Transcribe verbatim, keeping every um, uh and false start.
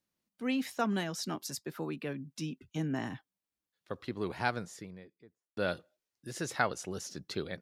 brief thumbnail synopsis before we go deep in there. For people who haven't seen it, it's the this is how it's listed too. And